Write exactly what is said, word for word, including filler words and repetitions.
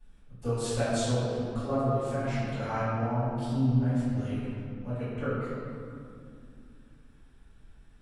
Those fat soles were cleverly fashioned to hide a long, keen knife blade, like a dirk.